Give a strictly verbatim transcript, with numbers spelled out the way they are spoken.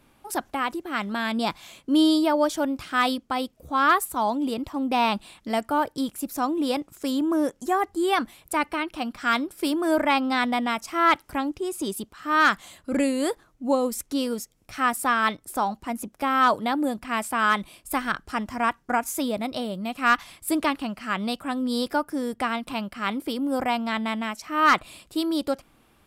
สัปดาห์ที่ผ่านมาเนี่ยมีเยาวชนไทยไปคว้าสองเหรียญทองแดงแล้วก็อีกสิบสองเหรียญฝีมือยอดเยี่ยมจากการแข่งขันฝีมือแรงงานนานาชาติครั้งที่สี่สิบห้าหรือ World Skills คาซานสองพันสิบเก้าณเมืองคาซานสหพันธรัฐรัสเซียนั่นเองนะคะซึ่งการแข่งขันในครั้งนี้ก็คือการแข่งขันฝีมือแรงงานนานาชาติที่มีตัว